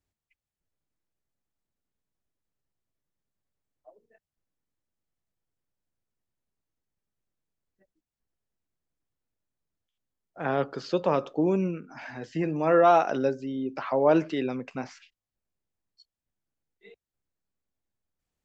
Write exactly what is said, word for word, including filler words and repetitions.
آه، قصته هتكون هذه المرة الذي تحولت إلى مكنسة.